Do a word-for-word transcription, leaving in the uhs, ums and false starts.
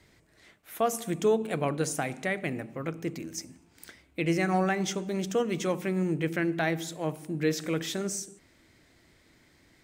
First, we talk about the site type and the product details. It is an online shopping store which offering different types of dress collections.